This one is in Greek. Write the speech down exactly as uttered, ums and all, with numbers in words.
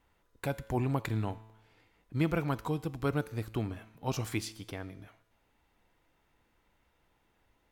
Κάτι πολύ μακρινό. Μια πραγματικότητα που πρέπει να τη δεχτούμε, όσο αφύσικη και αν είναι.